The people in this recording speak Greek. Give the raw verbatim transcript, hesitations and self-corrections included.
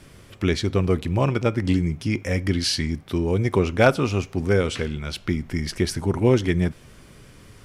στο πλαίσιο των δοκιμών μετά την κλινική έγκριση του. Ο Νίκος Γκάτσος, ο σπουδαίος Έλληνας ποιητής και στιχουργός, γεννιέται